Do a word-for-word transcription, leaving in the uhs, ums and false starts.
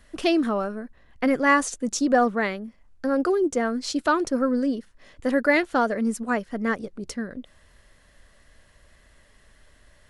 came, however, and at last the tea bell rang, and on going down she found to her relief that her grandfather and his wife had not yet returned.